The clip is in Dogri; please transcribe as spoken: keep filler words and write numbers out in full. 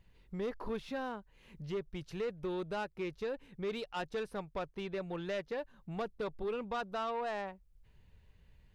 में खुश आं जे पिछले दो द्हाकें च मेरी अचल संपत्ति दे मुल्लै च म्हत्तवपूर्ण बाद्धा होआ ऐ।